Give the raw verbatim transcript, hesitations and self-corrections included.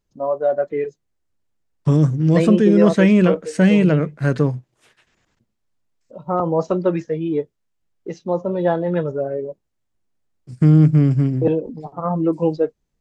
बहुत ज्यादा तेज। हाँ नई मौसम नई तो इन चीजें दिनों वहाँ पे सही एक्सप्लोर लग, करने को सही मिली। लग है तो। हाँ मौसम तो भी सही है। इस मौसम में जाने में मजा आएगा। हम्म हम्म हम्म। फिर वहाँ हम लोग घूम सकते